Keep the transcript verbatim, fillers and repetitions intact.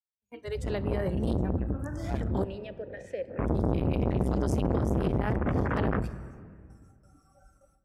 el derecho a la vida del niño o niña por nacer, y que en el fondo sin considerar a la mujer.